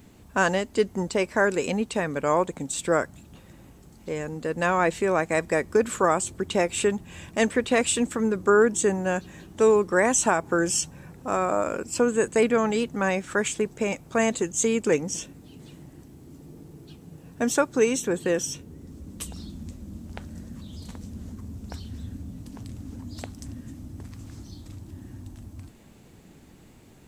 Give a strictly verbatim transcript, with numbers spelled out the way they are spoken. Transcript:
And it didn't take hardly any time at all to construct. And uh, now I feel like I've got good frost protection and protection from the birds and the, the little grasshoppers uh, so that they don't eat my freshly planted seedlings. I'm so pleased with this.